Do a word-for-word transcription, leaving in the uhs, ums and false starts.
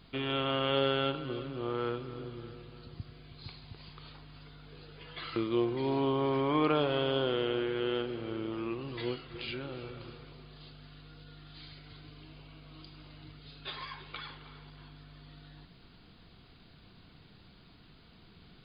ظهور الهجة